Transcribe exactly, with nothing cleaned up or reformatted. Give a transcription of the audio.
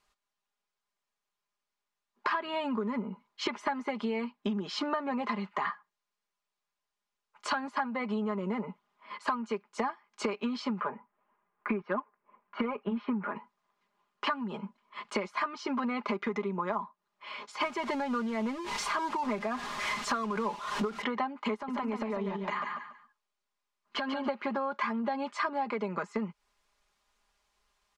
파리의 인구는 십삼 세기에 이미 십만 명에 달했다. 천삼백이 년에는 성직자 제일 신분, 귀족 제이 신분, 평민 제삼 신분의 대표들이 모여 세제 등을 논의하는 삼부회가 처음으로 노트르담 대성당에서 열렸다. 평민 대표도 당당히 참여하게 된 것은